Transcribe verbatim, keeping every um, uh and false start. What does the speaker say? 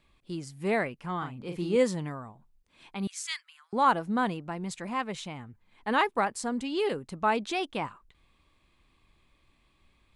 He's very kind if he is an earl, and he sent me a lot of money by Mister Havisham, and I've brought some to you to buy Jake out."